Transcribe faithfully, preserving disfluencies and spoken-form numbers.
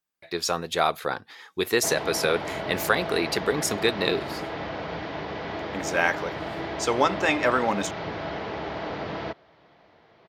on the job front with this episode, and frankly, to bring some good news. Exactly. So one thing everyone is